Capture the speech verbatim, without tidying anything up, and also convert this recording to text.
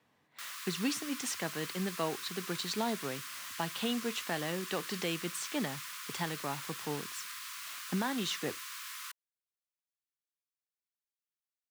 was recently discovered in the vaults of the British Library by Cambridge fellow Doctor David Skinner, The Telegraph reports. The manuscript